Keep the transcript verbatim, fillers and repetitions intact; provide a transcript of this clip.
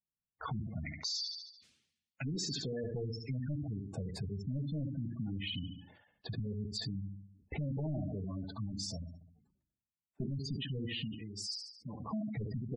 complex. And this is where there's incomplete data. There's not enough information to be able to pin down the right answer. The situation is not complicated, but